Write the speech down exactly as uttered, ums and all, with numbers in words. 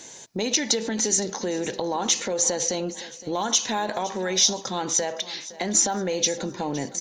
Major differences include a launch processing, launch pad operational concept, and some major components.